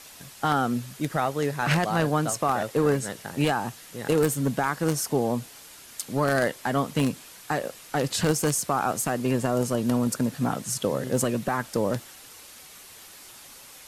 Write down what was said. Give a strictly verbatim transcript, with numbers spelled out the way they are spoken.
Um, you probably had. I had my one spot. It was yeah, yeah. It was in the back of the school, where I don't think I I chose this spot outside because I was like, no one's gonna come out of this door. It was like a back door.